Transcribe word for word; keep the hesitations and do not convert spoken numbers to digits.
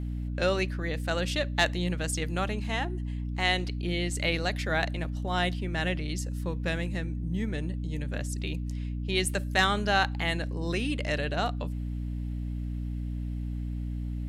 Early Career Fellowship at the University of Nottingham, and is a lecturer in Applied Humanities for Birmingham Newman University. He is the founder and lead editor of